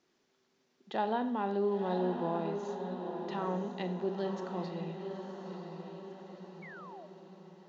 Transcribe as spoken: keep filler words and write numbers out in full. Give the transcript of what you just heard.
Jalan Malu Malu Boys' Town and Woodlands Causeway